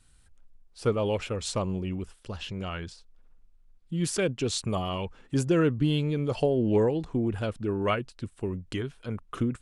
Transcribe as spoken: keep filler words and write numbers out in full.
said Aloshar suddenly with flashing eyes. You said just now, is there a being in the whole world who would have the right to forgive and could